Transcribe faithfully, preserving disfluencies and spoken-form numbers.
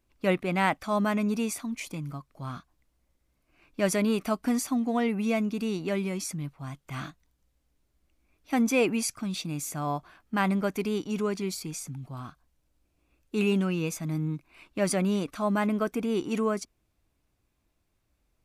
열 배나 더 많은 일이 성취된 것과 여전히 더 큰 성공을 위한 길이 열려 있음을 보았다. 현재 위스콘신에서 많은 것들이 이루어질 수 있음과 일리노이에서는 여전히 더 많은 것들이 이루어질